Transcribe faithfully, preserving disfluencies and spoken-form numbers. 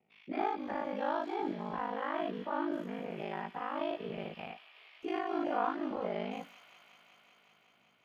Nella puntata di oggi andiamo a parlare di quando smettere di allattare e perché. Ti racconterò anche un po' delle mie